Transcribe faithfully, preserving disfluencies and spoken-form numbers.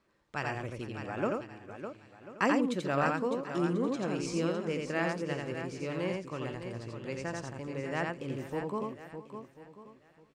para recibir valor. Hay mucho trabajo y mucha visión detrás de las decisiones con las que las empresas hacen verdad el foco